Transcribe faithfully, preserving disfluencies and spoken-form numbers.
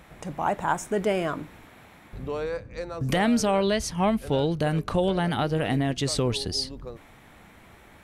to bypass the dam. Dams are less harmful than coal and other energy sources.